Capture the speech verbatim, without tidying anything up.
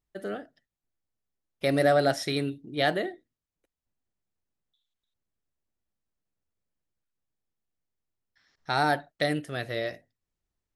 तो कैमरा वाला सीन याद है? हाँ, टेंथ में थे।